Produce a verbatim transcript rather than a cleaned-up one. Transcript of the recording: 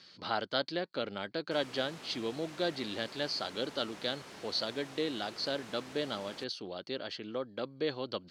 भारतांतल्या कर्नाटक राज्यांत शिवमोग्गा जिल्ह्यांतल्या सागर तालुक्यांत होसागड्डे लागसार डब्बे नांवाचे सुवातेर आशिल्लो डब्बे हो धबधबो.